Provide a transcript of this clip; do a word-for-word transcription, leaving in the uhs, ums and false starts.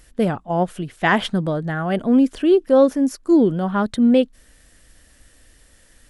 They are awfully fashionable now, and only three girls in school know how to make